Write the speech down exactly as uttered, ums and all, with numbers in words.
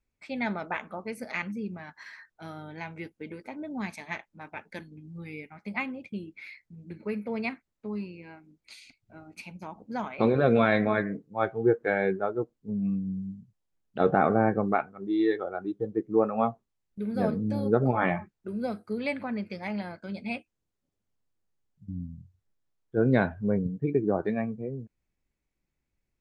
Khi nào mà bạn có cái dự án gì mà ờ, làm việc với đối tác nước ngoài chẳng hạn mà bạn cần người nói tiếng Anh ấy thì đừng quên tôi nhá. Tôi ờ, ờ, chém gió cũng giỏi Có ấy. nghĩa là ngoài ngoài ngoài công việc ờ, giáo dục ừm, đào tạo ra, còn bạn còn đi gọi là đi phiên dịch luôn đúng không? Đúng rồi, Nhận tư job ngoài à? đúng rồi, cứ liên quan đến tiếng Anh là tôi nhận hết. Ừ. Sướng nhỉ, mình thích được giỏi tiếng Anh thế.